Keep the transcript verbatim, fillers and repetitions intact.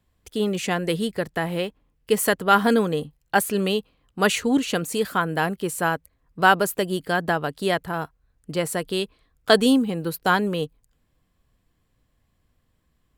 کی نشاندہی کرتا ہے کہ ستواہنوں نے اصل میں مشہور شمسی خاندان کے ساتھ وابستگی کا دعویٰ کیا تھا جیسا کہ قدیم ہندوستان میں